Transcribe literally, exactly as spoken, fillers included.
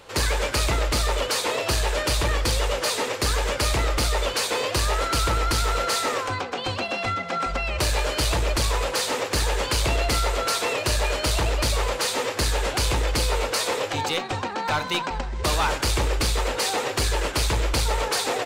Kartik Pawar.